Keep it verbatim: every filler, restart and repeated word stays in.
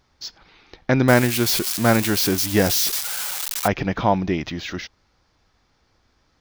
And the manager, manager says, yes, I can accommodate you through